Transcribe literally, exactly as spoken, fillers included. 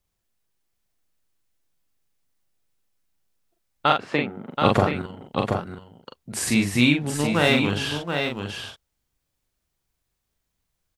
Ah, sim. Opá, não, opá, não. Decisivo não é, mas. Não é, mas.